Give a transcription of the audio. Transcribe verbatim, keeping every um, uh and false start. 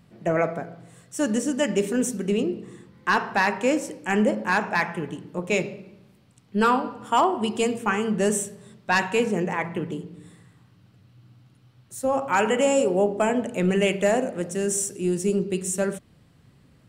developer. So this is the difference between app package and app activity. Okay. Now how we can find this package and activity? So already I opened emulator which is using Pixel.